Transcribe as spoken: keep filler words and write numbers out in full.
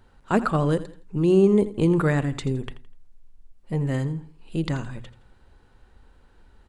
I call it mean ingratitude. And then he died.